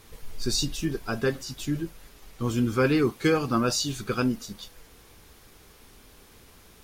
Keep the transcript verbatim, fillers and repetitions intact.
Se situe à d'altitude dans une vallée au cœur d'un massif granitique.